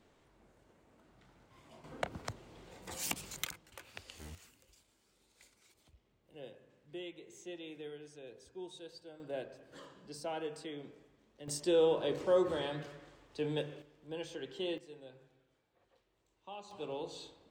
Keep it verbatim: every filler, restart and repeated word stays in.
In a big city, there was a school system that decided to instill a program to minister to kids in the hospitals